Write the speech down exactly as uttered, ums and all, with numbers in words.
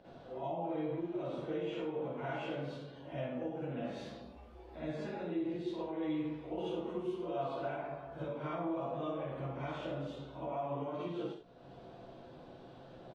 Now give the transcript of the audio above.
Always with spatial compassion and openness. And secondly, this story also proves to us that the power of love and compassion of our Lord Jesus